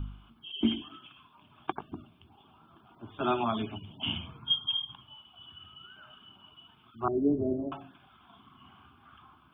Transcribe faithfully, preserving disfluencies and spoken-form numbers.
अस्सलाम वालेकुम भाइयों बहनों,